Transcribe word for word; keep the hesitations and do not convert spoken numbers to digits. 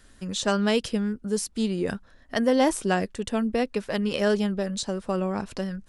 shall make him the speedier, and the less like to turn back if any alien band shall follow after him.